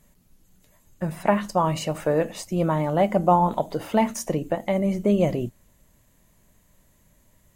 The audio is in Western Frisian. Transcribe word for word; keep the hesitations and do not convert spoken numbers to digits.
In frachtweinsjauffeur stie mei in lekkerbân op de flechtstripe en is deariden.